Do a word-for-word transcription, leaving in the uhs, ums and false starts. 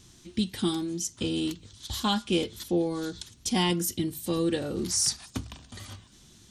becomes a pocket for tags and photos.